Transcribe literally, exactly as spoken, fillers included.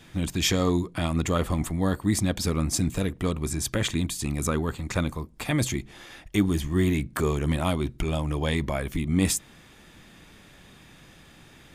Now to the show on the drive home from work. Recent episode on synthetic blood was especially interesting as I work in clinical chemistry. It was really good. I mean, I was blown away by it. If you missed